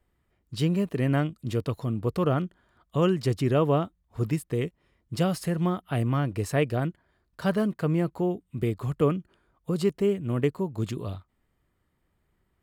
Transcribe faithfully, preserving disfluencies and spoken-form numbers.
ᱡᱮᱜᱮᱫ ᱨᱮᱱᱟᱜ ᱡᱚᱛᱚᱠᱷᱚᱱ ᱵᱚᱛᱚᱨᱟᱱ ᱟᱞ ᱡᱟᱡᱤᱨᱟᱣᱟᱜ ᱦᱩᱫᱤᱥᱛᱮ, ᱡᱟᱣ ᱥᱮᱨᱢᱟ ᱟᱭᱢᱟ ᱜᱮᱥᱟᱭ ᱜᱟᱱ ᱠᱷᱟᱫᱟᱱ ᱠᱟᱹᱢᱤᱭᱟᱹ ᱠᱚ ᱵᱮᱼᱜᱷᱚᱴᱚᱱ ᱚᱡᱮᱛᱮ ᱱᱚᱸᱰᱮ ᱠᱚ ᱜᱩᱡᱩᱜᱼᱟ ᱾